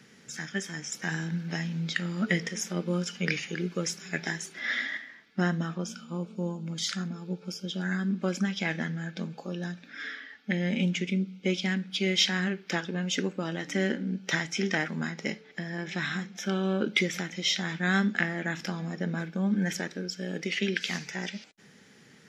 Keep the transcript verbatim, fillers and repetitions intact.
سخص هستم و اینجا اعتصابات خیلی خیلی گسترده است و مغازه ها و مجتمع و پاساژها هم باز نکردن مردم کلن. اینجوری بگم که شهر تقریبا میشه گفت به حالت تعطیل در اومده و حتی توی سطح شهرم رفت آمد مردم نسبت به روز عادی خیلی کمتره.